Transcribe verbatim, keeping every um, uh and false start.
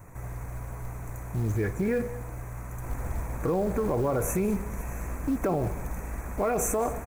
Vamos ver aqui. Pronto, agora sim. Então, olha só